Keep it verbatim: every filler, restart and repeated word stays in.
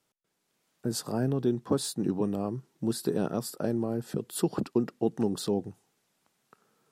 Als Rainer den Posten übernahm, musste er erst einmal für Zucht und Ordnung sorgen.